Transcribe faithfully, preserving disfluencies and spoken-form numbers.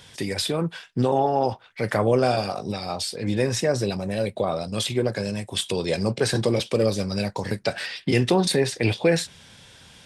investigación no recabó la- las evidencias de la manera adecuada, no siguió la cadena de custodia, no presentó las pruebas de manera correcta. Y entonces el juez